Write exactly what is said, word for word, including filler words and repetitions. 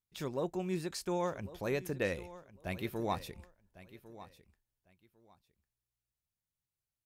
your local music store and play it today. Thank you for watching. Thank you for watching.